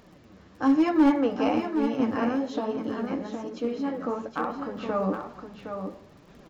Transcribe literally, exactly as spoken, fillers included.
A few men began me and others joined in and the situation got out of control.